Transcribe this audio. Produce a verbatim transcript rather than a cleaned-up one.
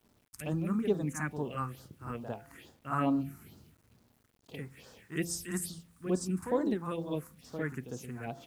And let me give an example of, of that. Um, okay, it's it's what's important about what sorry to say that.